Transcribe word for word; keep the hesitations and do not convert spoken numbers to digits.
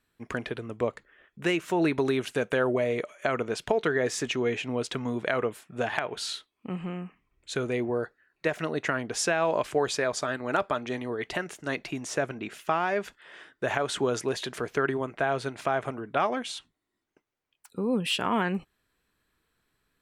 printed in the book. They fully believed that their way out of this poltergeist situation was to move out of the house. Mm-hmm. So they were definitely trying to sell. A for sale sign went up on January tenth, nineteen seventy-five. The house was listed for thirty-one thousand five hundred dollars. Ooh, Sean.